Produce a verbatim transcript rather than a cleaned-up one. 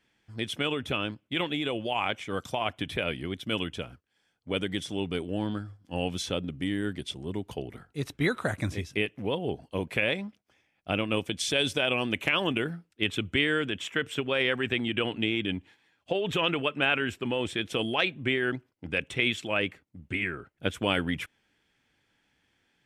It's Miller time. You don't need a watch or a clock to tell you. It's Miller time. Weather gets a little bit warmer. All of a sudden, the beer gets a little colder. It's beer cracking season. It, it whoa, okay. I don't know if it says that on the calendar. It's a beer that strips away everything you don't need and holds on to what matters the most. It's a light beer that tastes like beer. That's why I reach